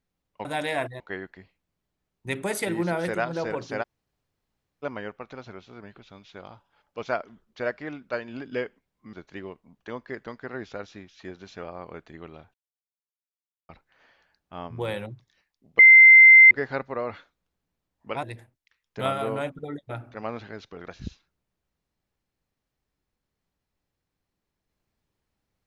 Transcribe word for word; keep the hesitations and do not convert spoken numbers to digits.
O- Dale, dale. ok, ok. Después, si Y alguna se- vez tengo será, la será, será oportunidad. la mayor parte de las cervezas de México son cebada. O sea, ¿será que el- también le, le- de trigo? Tengo que, tengo que revisar si, si es de cebada o de trigo la. Am, Bueno, Tengo que dejar por ahora, ¿vale? vale. Te No, no hay mando, te problema. mando mensaje después, gracias.